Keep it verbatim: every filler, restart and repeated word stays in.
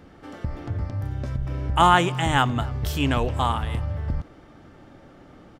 I am Kino Eye.